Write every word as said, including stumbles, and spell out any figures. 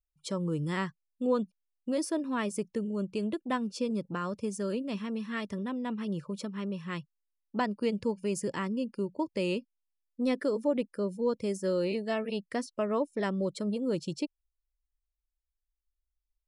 cho người Nga. Nguồn: Nguyễn Xuân Hoài dịch từ nguồn tiếng Đức đăng trên Nhật báo Thế giới ngày hai mươi hai tháng năm năm hai nghìn không trăm hai mươi hai. Bản quyền thuộc về dự án nghiên cứu quốc tế. Nhà cựu vô địch cờ vua thế giới Garry Kasparov là một trong những người chỉ trích